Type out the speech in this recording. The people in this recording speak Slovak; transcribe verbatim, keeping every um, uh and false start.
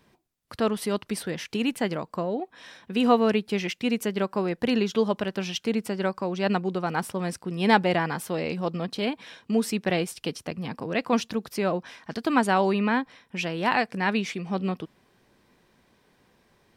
ktorú si odpisuje štyridsať rokov. Vy hovoríte, že štyridsať rokov je príliš dlho, pretože štyridsať rokov žiadna budova na Slovensku nenaberá na svojej hodnote. Musí prejsť keď tak nejakou rekonštrukciou. A toto ma zaujíma, že ja ak navýšim hodnotu